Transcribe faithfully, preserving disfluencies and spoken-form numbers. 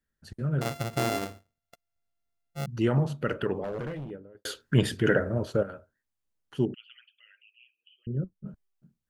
Es bastante, digamos, perturbadora y a la vez inspiradora, ¿no? O sea, supuestamente para niños,